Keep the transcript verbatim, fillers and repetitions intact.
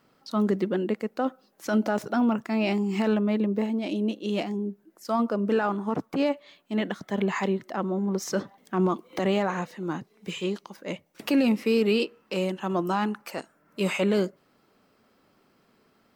soonka diban dhigto santaas dhan markaan aan hel meelin baahnya ini iyo aan soonka bilowna hortiye inay dhakhtar la xiriirto ama umulsa ama daryeel caafimaad bixiyo qof eh kaliin fiiri ee ramadaanka iyo xilliga